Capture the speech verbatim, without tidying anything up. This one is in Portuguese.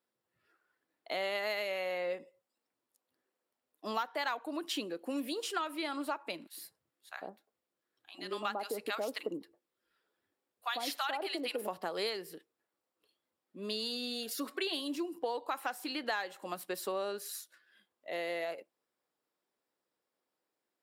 É... Um lateral como o Tinga, com vinte e nove anos apenas, certo? É. Ainda, Ainda não bateu, bateu sequer aos trinta. trinta. Com a, com a história, história que ele, que ele tem no Fortaleza, me surpreende um pouco a facilidade como as pessoas é,